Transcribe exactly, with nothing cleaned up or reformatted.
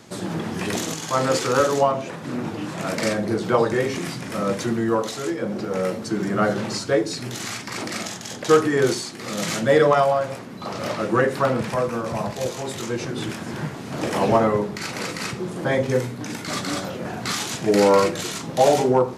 Prime Minister Erdogan uh, and his delegation uh, to New York City and uh, to the United States. Turkey is uh, a NATO ally, uh, a great friend and partner on a whole host of issues. I want to thank him uh, for all the work